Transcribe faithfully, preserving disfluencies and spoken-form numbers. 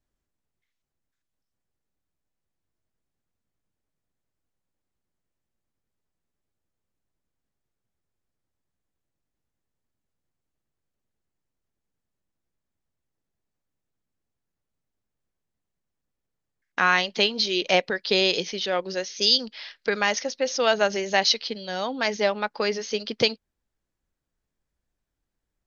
Ah, entendi. É porque esses jogos assim, por mais que as pessoas às vezes achem que não, mas é uma coisa assim que tem